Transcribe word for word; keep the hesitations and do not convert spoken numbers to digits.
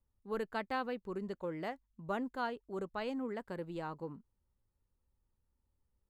ஒரு கட்டாவைப் புரிந்துகொள்ள பன்காய் ஒரு பயனுள்ள கருவியாகும்.